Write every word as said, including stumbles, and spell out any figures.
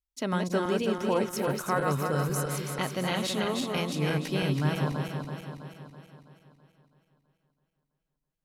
among the leading ports for cargo flows at the national and European level.